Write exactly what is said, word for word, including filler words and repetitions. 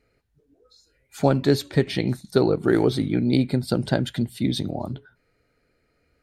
Fuentes' pitching delivery was a unique and sometimes confusing one.